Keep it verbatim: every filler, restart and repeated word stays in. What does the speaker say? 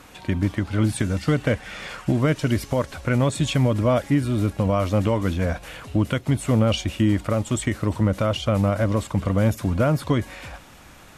ćete biti u prilici da čujete. U Večeri sport prenosit ćemo dva izuzetno važna događaja. Utakmicu naših i francuskih rukometaša na Evropskom prvenstvu u Danskoj,